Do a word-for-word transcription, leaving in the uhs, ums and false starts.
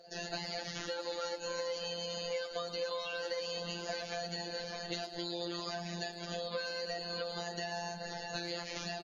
أيحسب أن لن يقدر عليه أحد يقول أهلكت مالا لبدا أيحسب